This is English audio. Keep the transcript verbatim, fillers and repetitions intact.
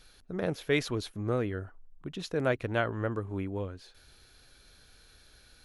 The man's face was familiar, but just then I could not remember who he was.